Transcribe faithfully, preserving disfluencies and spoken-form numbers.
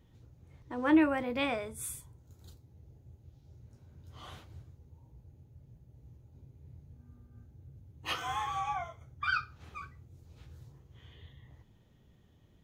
I wonder what it is.